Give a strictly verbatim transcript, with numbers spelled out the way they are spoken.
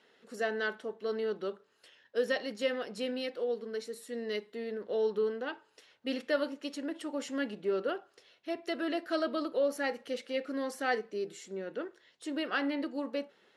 kuzenler toplanıyorduk. Özellikle cem- cemiyet olduğunda, işte sünnet, düğün olduğunda birlikte vakit geçirmek çok hoşuma gidiyordu. Hep de böyle kalabalık olsaydık, keşke yakın olsaydık diye düşünüyordum. Çünkü benim annem de gurbet